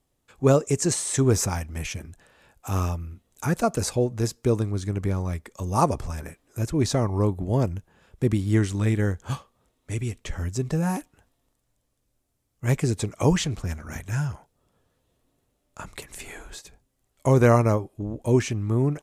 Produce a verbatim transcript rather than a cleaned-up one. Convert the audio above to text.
Well, it's a suicide mission. Um, I thought this whole this building was going to be on like a lava planet. That's what we saw in Rogue One. Maybe years later, maybe it turns into that, right? Because it's an ocean planet right now. I'm confused. Oh, they're on a ocean moon.